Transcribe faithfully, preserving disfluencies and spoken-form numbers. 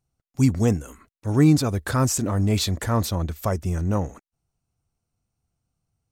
We win them. Marines are the constant our nation counts on to fight the unknown.